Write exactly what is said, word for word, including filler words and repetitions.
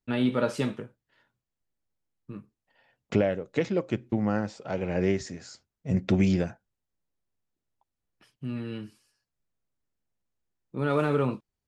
ahí para siempre. Mm. Claro, ¿qué es lo que tú más agradeces en tu vida? Mm, una buena pregunta.